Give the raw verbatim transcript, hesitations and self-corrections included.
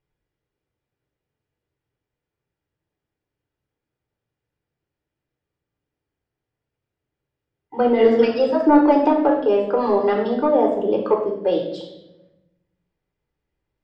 Bueno, los mellizos no cuentan porque es como un amigo de hacerle copy-page.